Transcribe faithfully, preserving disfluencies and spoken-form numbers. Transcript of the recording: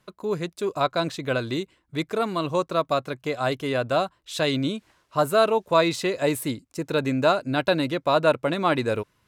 ಕ್ಕೂ ಹೆಚ್ಚು ಆಕಾಂಕ್ಷಿಗಳಲ್ಲಿ ವಿಕ್ರಮ್ ಮಲ್ಹೋತ್ರಾ ಪಾತ್ರಕ್ಕೆ ಆಯ್ಕೆಯಾದ ಶೈನಿ, ಹಜಾರೋ ಖ್ವಾಯಿಷೇ ಐಸಿ ಚಿತ್ರದಿಂದ ನಟನೆಗೆ ಪಾದಾರ್ಪಣೆ ಮಾಡಿದರು.